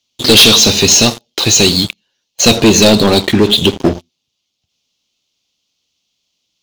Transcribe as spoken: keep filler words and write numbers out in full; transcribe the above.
Toute la chair s'affaissa, tressaillit, s'apaisa dans la culotte de peau.